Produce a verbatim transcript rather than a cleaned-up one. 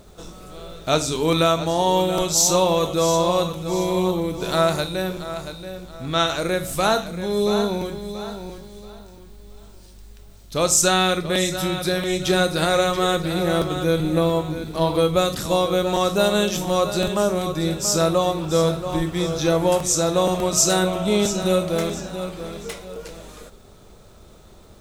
از علما و سادات بود، اهل معرفت بود. تا سر بیتوته میکرد حرم ابی عبدالله، عاقبت خواب مادرش فاطمه رو دید، سلام داد، بی بی جواب سلام و سنگین دادن.